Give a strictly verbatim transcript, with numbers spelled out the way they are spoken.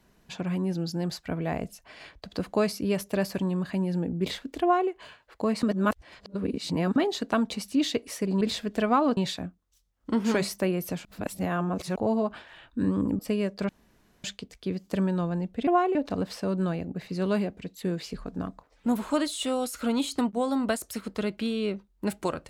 наш організм з ним справляється. Тобто в когось є стресорні механізми більш витривалі, в когось медматовичні, менше, там частіше і сильніше, більш витривало, ніше. Угу. Щось стається, що в кого це є трошки такий відтермінований період, але все одно якби фізіологія працює у всіх однаково. Ну, виходить, що з хронічним болем без психотерапії не впоратись.